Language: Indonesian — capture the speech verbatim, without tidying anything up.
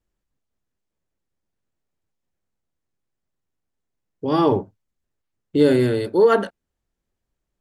Wow, iya iya iya. Oh ada.